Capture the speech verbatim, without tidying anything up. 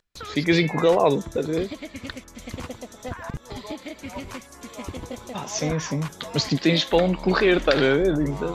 Ficas encurralado, estás a ver? Ah, sim, sim. Mas tipo, tens para onde correr, estás a ver? Então...